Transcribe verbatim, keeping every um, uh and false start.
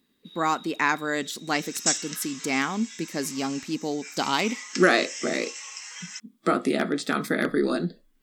brought the average life expectancy down because young people died. Right, right. Brought the average down for everyone.